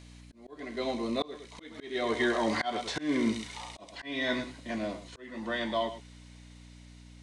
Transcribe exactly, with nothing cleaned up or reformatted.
And we're going to go into another quick video here on how to tune a pan in a Freedom brand dog